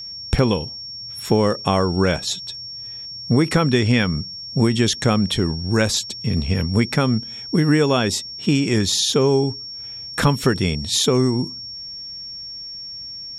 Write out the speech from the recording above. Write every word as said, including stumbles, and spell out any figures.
pillow for our rest. When we come to Him, we just come to rest in Him. We come, we realize He is so comforting, so